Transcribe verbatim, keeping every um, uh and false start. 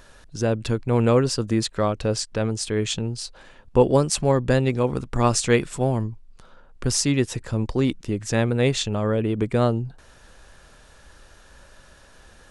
Zeb took no notice of these grotesque demonstrations, but once more bending over the prostrate form, proceeded to complete the examination already begun.